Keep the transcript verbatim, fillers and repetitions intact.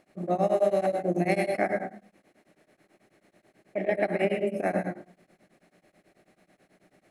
bola, boneca, quebra-cabeça.